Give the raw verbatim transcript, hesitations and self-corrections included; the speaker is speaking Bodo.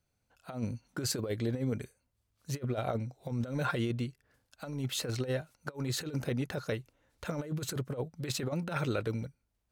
आं गोसो बायग्लिनाय मोनो जेब्ला आं हमदांनो हायोदि आंनि फिसाज्लाया गावनि सोलोंथायनि थाखाय थांनाय बोसोरफोराव बेसेबां दाहार लादोंमोन।